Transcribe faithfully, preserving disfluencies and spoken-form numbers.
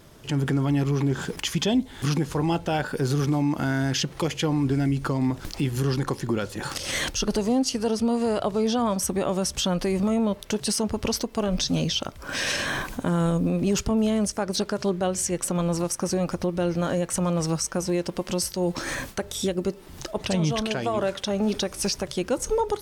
wykonywania różnych ćwiczeń w różnych formatach, z różną e, szybkością, dynamiką i w różnych konfiguracjach. Przygotowując się do rozmowy, obejrzałam sobie owe sprzęty i w moim odczuciu są po prostu poręczniejsze. E, już pomijając fakt, że kettlebells, jak sama nazwa wskazuje, kettlebell, jak sama nazwa wskazuje, to po prostu taki jakby obciążony czajniczek, worek, czajniczek, coś takiego, co ma